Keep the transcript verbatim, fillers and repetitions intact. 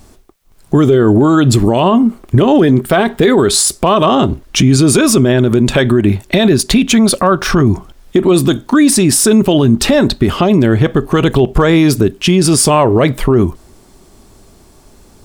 Were their words wrong? No, in fact, they were spot on. Jesus is a man of integrity, and his teachings are true. It was the greasy, sinful intent behind their hypocritical praise that Jesus saw right through.